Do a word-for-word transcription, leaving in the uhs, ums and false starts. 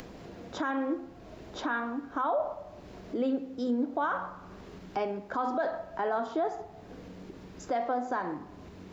Chan Chang How, Linn In Hua, and Cuthbert Aloysius Shepherdson.